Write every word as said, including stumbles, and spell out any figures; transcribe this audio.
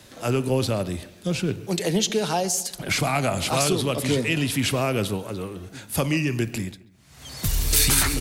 Also großartig. Na schön. Und Enischke heißt? Schwager. Schwager so, ist was okay. wie, ähnlich wie Schwager, so, also Familienmitglied.